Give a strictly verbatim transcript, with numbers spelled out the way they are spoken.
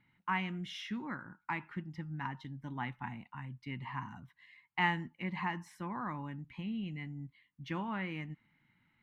I am sure I couldn't have imagined the life I, I did have. And it had sorrow and pain and joy. And